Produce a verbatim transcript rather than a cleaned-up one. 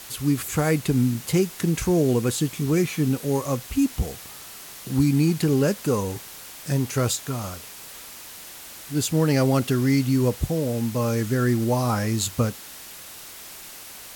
we've tried to take control of a situation or of people, we need to let go and trust God. This morning I want to read you a poem by a very wise but